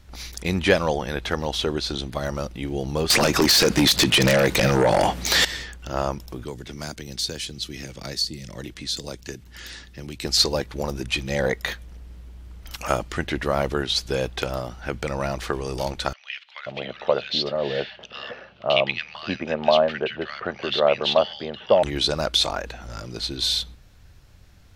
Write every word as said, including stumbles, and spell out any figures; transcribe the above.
In general, in a terminal services environment, you will most likely set these to generic and raw. Um, we go over to mapping and sessions. We have I C and R D P selected, and we can select one of the generic uh, printer drivers that uh, have been around for a really long time. We have quite a few in our list. Um, keeping in mind, keeping in mind that this printer driver must be installed. Use N A P side. Um, this is